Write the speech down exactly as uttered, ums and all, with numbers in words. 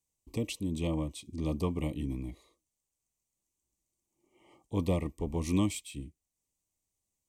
skutecznie działać dla dobra innych. O dar pobożności